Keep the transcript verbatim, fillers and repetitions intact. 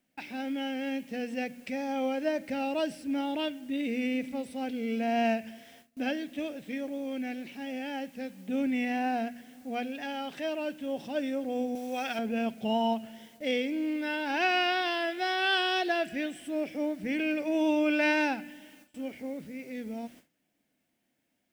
من تزكى وذكر اسم ربه فصلى بل تؤثرون الحياة الدنيا والآخرة خير وأبقى إن هذا لفي الصحف الأولى صحف إبراهيم